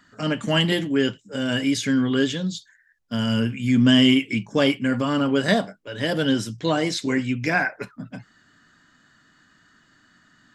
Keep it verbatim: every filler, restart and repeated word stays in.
unacquainted with uh, Eastern religions, uh, you may equate nirvana with heaven, but heaven is a place where you go.